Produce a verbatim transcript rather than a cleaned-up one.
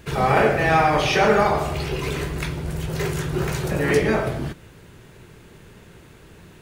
All right, now shut it off. And there you go.